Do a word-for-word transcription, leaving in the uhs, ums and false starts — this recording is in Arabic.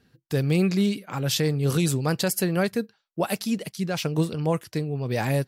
مينلي علشان يغيظوا مانشستر يونايتد، واكيد اكيد عشان جزء الماركتينج ومبيعات